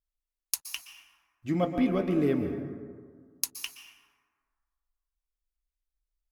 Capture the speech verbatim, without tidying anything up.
Jumapili wadhi lemo